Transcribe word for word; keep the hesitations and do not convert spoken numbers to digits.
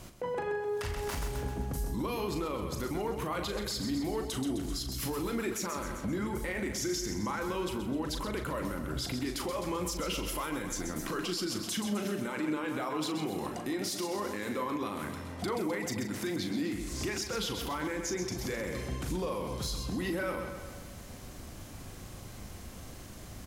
Lowe's knows that more projects mean more tools. For a limited time, new and existing My Lowe's Rewards credit card members can get twelve month special financing on purchases of two hundred ninety-nine dollars or more, in-store and online. Don't wait to get the things you need. Get special financing today. Lowe's, we help.